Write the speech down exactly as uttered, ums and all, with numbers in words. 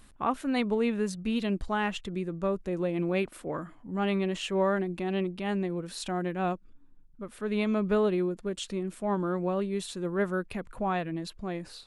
Often they believed this beat and plash to be the boat they lay in wait for, running in ashore, and again and again they would have started up, but for the immobility with which the informer, well used to the river, kept quiet in his place.